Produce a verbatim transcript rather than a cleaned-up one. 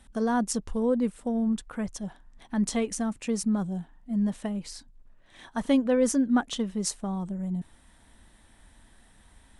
The lad's a poor deformed critter, and takes after his mother in the face. I think there isn't much of his father in him.